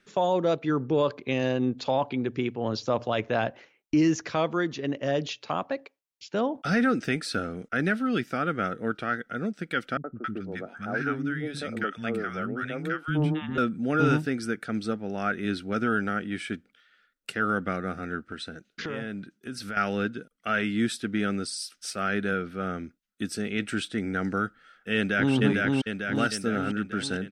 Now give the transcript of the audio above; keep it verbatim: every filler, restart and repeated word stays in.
followed up your book and talking to people and stuff like that. Is coverage an edge topic still? I don't think so. I never really thought about or talk. I don't think I've talked to people about how, how they're using co- like how they're running coverage. Mm-hmm. Uh, one of mm-hmm. the things that comes up a lot is whether or not you should care about a hundred percent. Sure. And it's valid. I used to be on the side of um, it's an interesting number and actually, mm-hmm. and actually, and actually less than a hundred percent.